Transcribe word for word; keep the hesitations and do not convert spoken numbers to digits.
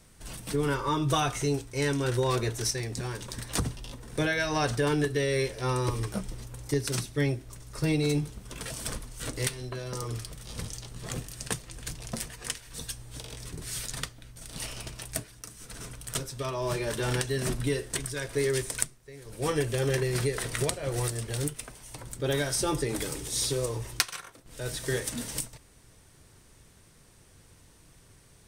doing an unboxing and my vlog at the same time. But I got a lot done today. Um, did some spring cleaning and um, that's about all I got done. I didn't get exactly everything I wanted done. I didn't get what I wanted done, but I got something done, so that's great.